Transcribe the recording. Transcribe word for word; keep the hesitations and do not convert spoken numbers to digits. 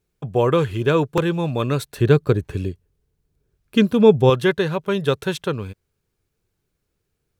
ବଡ଼ ହୀରା ଉପରେ ମୋ ମନ ସ୍ଥିର କରିଥିଲି, କିନ୍ତୁ ମୋ ବଜେଟ୍ ଏହା ପାଇଁ ଯଥେଷ୍ଟ ନୁହେଁ।